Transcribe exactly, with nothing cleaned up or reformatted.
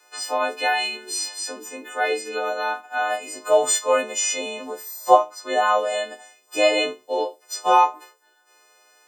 five games, something crazy like that. Uh, he's a goal scoring machine. We're fucked without him. Get him up top.